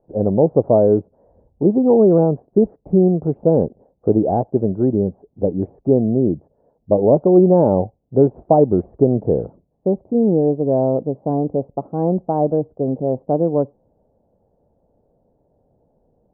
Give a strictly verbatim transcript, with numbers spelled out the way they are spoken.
and emulsifiers, leaving only around fifteen percent for the active ingredients that your skin needs. But luckily now, there's Fiber Skincare. Fifteen years ago, the scientists behind Fiber Skincare started working